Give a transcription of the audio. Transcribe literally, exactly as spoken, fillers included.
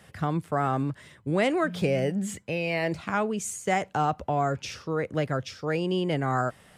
come from when we're kids and how we set up our tra- like our training and our